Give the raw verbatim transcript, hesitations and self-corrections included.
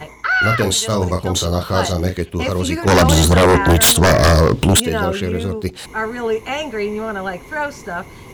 na ten stav, v akom sa nachádzame, keď tu hrozí kolaps zdravotníctva a plus tie ďalšie rezorty.